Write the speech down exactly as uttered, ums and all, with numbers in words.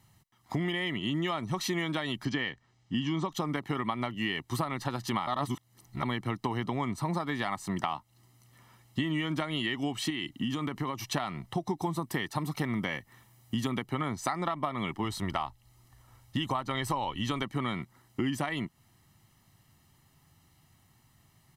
국민의힘 인요한 혁신위원장이 그제 이준석 전 대표를 만나기 위해 부산을 찾았지만 나라수 남의 별도 회동은 성사되지 않았습니다. 인 위원장이 예고 없이 이 전 대표가 주최한 토크 콘서트에 참석했는데 이 전 대표는 싸늘한 반응을 보였습니다. 이 과정에서 이 전 대표는 의사인